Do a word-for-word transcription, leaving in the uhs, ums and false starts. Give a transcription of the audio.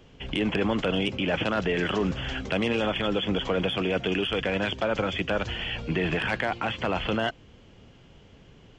y entre Montanui y la zona del Run. También en la Nacional doscientos cuarenta es obligatorio el uso de cadenas para transitar desde Jaca hasta la zona